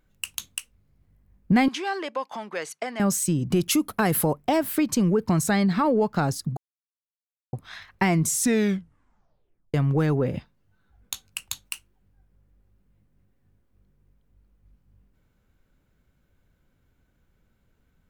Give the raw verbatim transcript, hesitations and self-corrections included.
Nigeria Labour Congress N L C dey chook eye for everything wey concern how workers go and say dem well well.